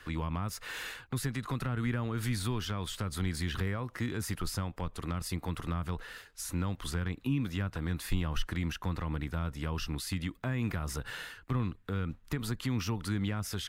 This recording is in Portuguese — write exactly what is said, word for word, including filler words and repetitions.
e o Hamas. No sentido contrário, o Irão avisou já os Estados Unidos e Israel que a situação pode tornar-se incontornável se não puserem imediatamente fim aos crimes contra a humanidade e ao genocídio em Gaza. Bruno, uh, temos aqui um jogo de ameaças